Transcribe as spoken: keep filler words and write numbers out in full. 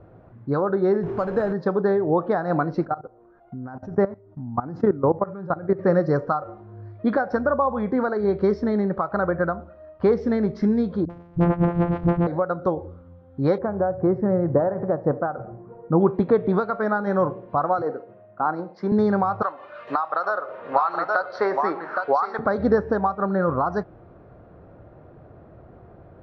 ఎవడు ఏది పడితే అది చెబితే ఓకే అనే మనిషి కాదు. నచ్చితే మనిషి లోపటి నుంచి అనిపిస్తేనే చేస్తారు. ఇక చంద్రబాబు ఇటీవల ఈ కేశినేనిని పక్కన పెట్టడం, కేశినేని చిన్నికి ఇవ్వడంతో ఏకంగా కేశినేని డైరెక్ట్గా చెప్పాడు, నువ్వు టికెట్ ఇవ్వకపోయినా నేను పర్వాలేదు, కానీ చిన్నీని మాత్రం నా బ్రదర్ వాడిని టచ్ చేసి వాడిని పైకి తెస్తే మాత్రం నేను రాజకీయ